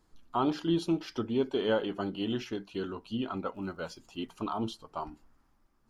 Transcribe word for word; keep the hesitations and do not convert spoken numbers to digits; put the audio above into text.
Anschließend studierte er Evangelische Theologie an der Universität von Amsterdam.